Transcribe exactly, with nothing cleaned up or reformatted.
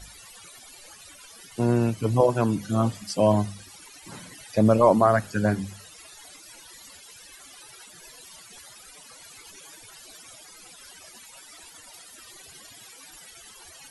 امم طب هو كان كمان خلصان، كان مروق معانا الكلام.